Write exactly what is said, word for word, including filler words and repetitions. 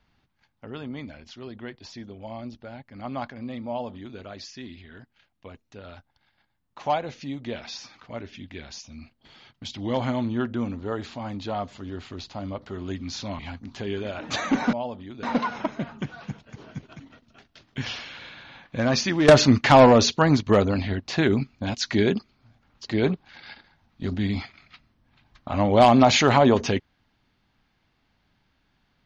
I really mean that. It's really great to see the Wands back. And I'm not going to name all of you that I see here, but uh, quite a few guests, quite a few guests. And Mister Wilhelm, you're doing a very fine job for your first time up here leading song. I can tell you that. All of you. That. And I see we have some Colorado Springs brethren here too. That's good. That's good. You'll be, I don't know, well, I'm not sure how you'll take